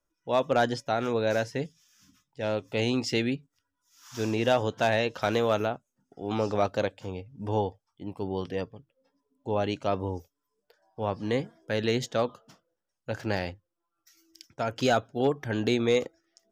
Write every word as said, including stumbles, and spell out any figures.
वो आप राजस्थान वगैरह से या कहीं से भी जो नीरा होता है खाने वाला वो मंगवा कर रखेंगे। भो जिनको बोलते हैं अपन, ग्वारी का भो, वो आपने पहले ही स्टॉक रखना है ताकि आपको ठंडी में